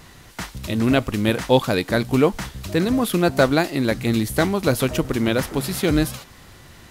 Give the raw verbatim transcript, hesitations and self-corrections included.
En una primer hoja de cálculo tenemos una tabla en la que enlistamos las ocho primeras posiciones